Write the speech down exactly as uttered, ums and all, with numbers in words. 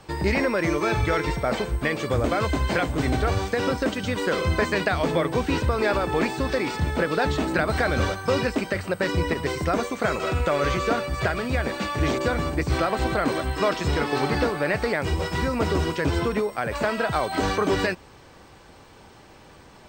Irina Marinova, Георги Спасов, Ненчо Балабанов, Здравко Димитров, Стефан Сънчеджиев Съров. Песента Отбор Гуфи изпълнява Борис Солтарийски. Преводач Здрава Каменова. Български текст на песните Десислава Софранова. Тон режисьор Стамен Янев. Режисьор Десислава Софранова. Творчески ръководител Венета Янкова. Филмът е озвучен в студио Александра Аудио. Продуцент